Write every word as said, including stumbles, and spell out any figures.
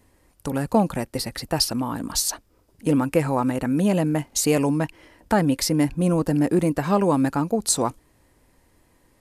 tulee konkreettiseksi tässä maailmassa. Ilman kehoa meidän mielemme, sielumme tai miksi me minuutemme ydintä haluammekaan kutsua,